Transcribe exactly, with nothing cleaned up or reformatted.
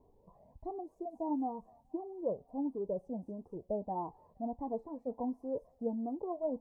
他们现在呢拥有充足的现金储备的，那么他的上市公司也能够为